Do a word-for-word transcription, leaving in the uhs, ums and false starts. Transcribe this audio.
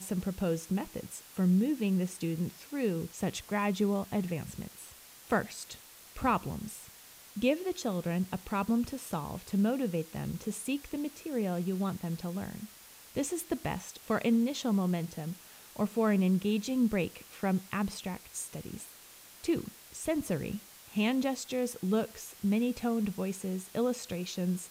some proposed methods for moving the student through such gradual advancements. First, problems. Give the children a problem to solve to motivate them to seek the material you want them to learn. This is the best for initial momentum or for an engaging break from abstract studies. Two, sensory. Hand gestures, looks, many-toned voices, illustrations,